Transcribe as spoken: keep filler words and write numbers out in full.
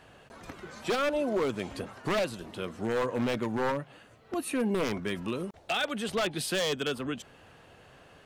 Johnny Worthington, president of Roar Omega Roar. What's your name, Big Blue? I would just like to say that as a rich...